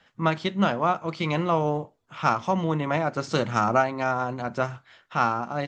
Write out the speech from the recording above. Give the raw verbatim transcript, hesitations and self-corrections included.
มาคิดหน่อยว่าโอเคงั้นเราหาข้อมูลดีไหมอาจจะเสิร์ชหารายงานอาจจะหาอะไร